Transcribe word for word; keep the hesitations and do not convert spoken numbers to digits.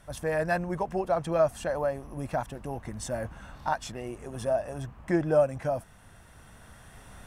And then we got brought down to earth straight away the week after at Dorking, so actually it was a, it was a good learning curve.